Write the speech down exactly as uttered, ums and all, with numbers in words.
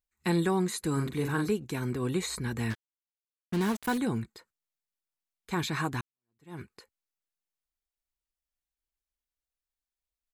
En lång stund blev han liggande och lyssnade, men allt var lugnt. Kanske hade han drömt.